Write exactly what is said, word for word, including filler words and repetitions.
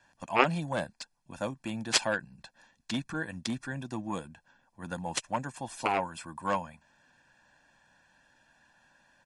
But on he went, without being disheartened, deeper and deeper into the wood, where the most wonderful flowers were growing.